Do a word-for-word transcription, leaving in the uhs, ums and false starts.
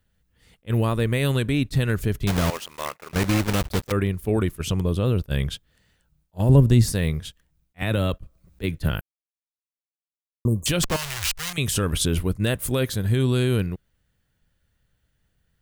And while they may only be ten or fifteen dollars a month, or maybe even up to thirty and forty for some of those other things, all of these things add up big time. Just on your streaming services with Netflix and Hulu and